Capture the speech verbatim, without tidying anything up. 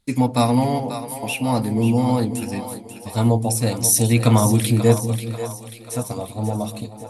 Techniquement parlant, franchement, à des moments, il me faisait vraiment penser à une série comme un Walking Dead, quoi. Ça, ça m'a vraiment marqué.